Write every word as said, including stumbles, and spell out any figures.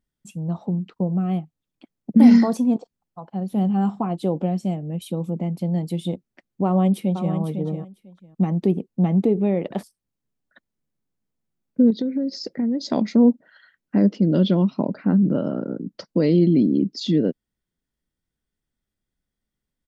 型的烘托，妈呀！但包青天真的好看，虽然他的画质我不知道现在有没有修复，但真的就是完完全全，我觉得蛮对蛮对味儿的。对，就是感觉小时候还有挺多这种好看的推理剧的。